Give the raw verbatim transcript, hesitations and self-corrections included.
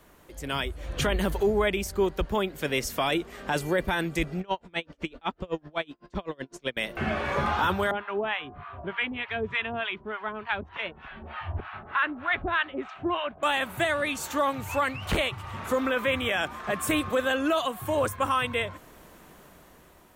Tonight, Trent have already scored the point for this fight as Ripan did not make the upper weight tolerance limit. And we're underway. Lavinia goes in early for a roundhouse kick. And Ripan is floored by a very strong front kick from Lavinia. A teep with a lot of force behind it.